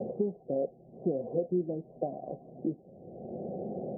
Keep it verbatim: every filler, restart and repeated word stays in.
push that to a heavy lifestyle is